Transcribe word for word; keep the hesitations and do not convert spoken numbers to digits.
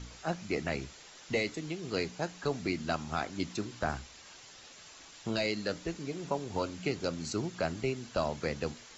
ác địa này, để cho những người khác không bị làm hại như chúng ta. Ngay lập tức những vong hồn kia gầm rú cả lên tỏ vẻ đồng